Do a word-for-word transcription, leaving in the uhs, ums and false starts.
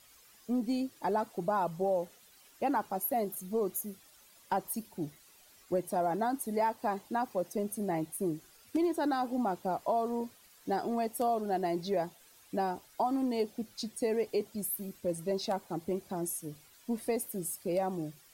ndị Alakụba abụọ yana pasentị vootu Atiku nwetara na ntuliaka n'afọ twenty nineteen. Minista na-ahụ maka ọrụ na nnweta ọrụ na Naịjirịa na ọnụ na-ekwuchitere A P C Presidential Campaign Council bụ Festus Keyamo